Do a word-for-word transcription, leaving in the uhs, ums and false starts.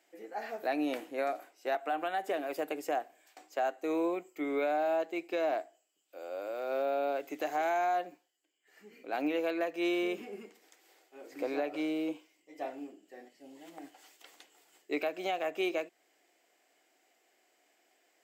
Ulangi, yuk, siap, pelan-pelan aja, nggak usah tergesa. Satu, dua, tiga. Uh, ditahan. Ulangi sekali lagi. Sekali lagi. Jangan, jangan sama-sama. Yuk, kakinya, kaki, kaki.